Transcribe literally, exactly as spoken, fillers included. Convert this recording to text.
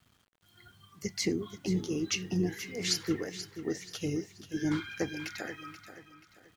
The two engage in a fierce duet with Kay being the victor.